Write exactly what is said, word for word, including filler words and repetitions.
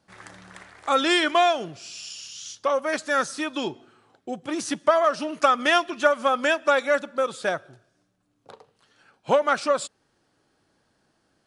Ali, irmãos, talvez tenha sido o principal ajuntamento de avivamento da igreja do primeiro século. Roma achou